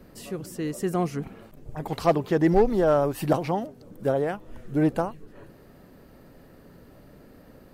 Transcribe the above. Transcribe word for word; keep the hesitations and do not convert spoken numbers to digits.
sur ces, ces enjeux. Un contrat, donc il y a des mômes, il y a aussi de l'argent derrière, de l'État.